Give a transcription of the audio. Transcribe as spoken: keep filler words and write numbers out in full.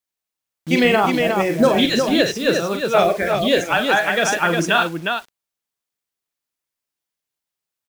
He may not. He may not. No, he is. He is. He is. I looked it up. He is. He is. I, I, I guess I would not. I would not.